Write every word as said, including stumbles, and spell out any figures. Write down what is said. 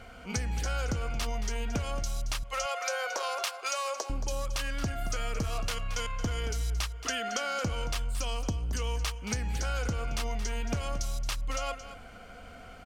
نمكرم ومنا problema lambo اللي فرق primero sagro نمكرم ومنا